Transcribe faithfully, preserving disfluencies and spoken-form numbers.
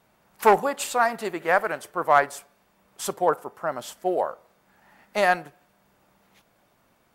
for which scientific evidence provides support for premise four. And